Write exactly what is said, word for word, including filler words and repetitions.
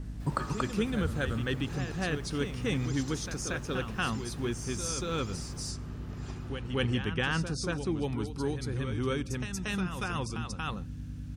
The kingdom of heaven may be compared to a king who wished to settle accounts with his servants. When he began to settle, one was brought to him who owed him ten thousand talents.